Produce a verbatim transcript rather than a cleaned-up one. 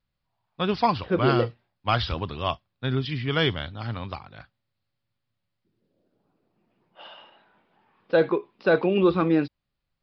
那就放手呗，完舍不得，那就继续累呗，那还能咋的？在工在工作上面